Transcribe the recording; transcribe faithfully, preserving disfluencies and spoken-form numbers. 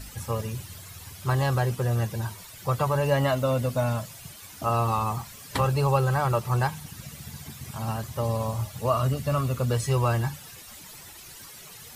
sorry माने बारी पड़े में तना कोटो करे गया ना दो जो का सर्दी होबा लेना अंडा ठंडा तो वो हजू तनम जो का बेसी होबा है ना